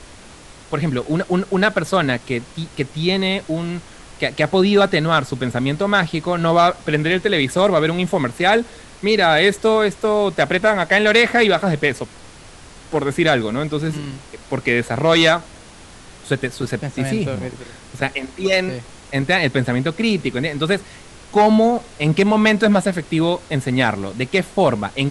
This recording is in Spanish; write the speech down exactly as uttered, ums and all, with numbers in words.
por ejemplo, una, un, una persona que, que tiene un... Que, que ha podido atenuar su pensamiento mágico, no va a prender el televisor, va a ver un infomercial, mira, esto, esto te aprietan acá en la oreja y bajas de peso, por decir algo, ¿no? Entonces, mm. porque desarrolla su, su escepticismo. O sea, entiende, sí. entiende el pensamiento crítico. ¿Entiende? Entonces, ¿cómo, en qué momento es más efectivo enseñarlo? ¿De qué forma? ¿En